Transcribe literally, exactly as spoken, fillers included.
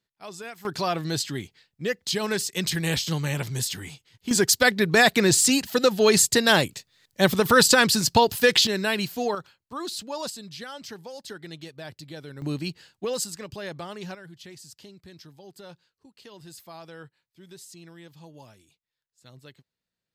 How's that for Cloud of Mystery? Nick Jonas, International Man of Mystery. He's expected back in his seat for The Voice tonight. And for the first time since Pulp Fiction in ninety-four, Bruce Willis and John Travolta are going to get back together in a movie. Willis is going to play a bounty hunter who chases Kingpin Travolta, who killed his father, through the scenery of Hawaii. Sounds like a